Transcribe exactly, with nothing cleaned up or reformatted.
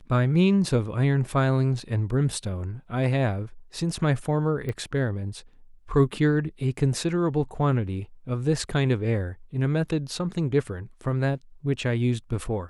By means of iron filings and brimstone, I have, since my former experiments, procured a considerable quantity of this kind of air in a method something different from that which I used before.